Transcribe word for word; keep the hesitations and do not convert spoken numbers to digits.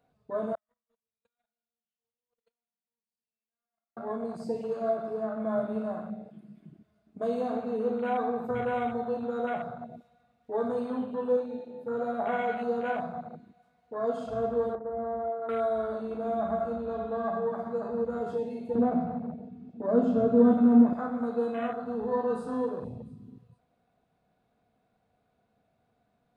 ومن سيئات أعمالنا من يهده الله فلا مضل له ومن يضلل فلا هادي له وأشهد أن لا إله إلا الله وحده لا شريك له وأشهد أن محمدًا عبده ورسوله